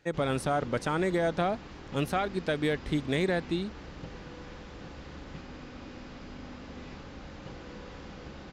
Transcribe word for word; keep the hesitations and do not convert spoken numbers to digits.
पर अंसार बचाने गया था। अंसार की तबीयत ठीक नहीं रहती।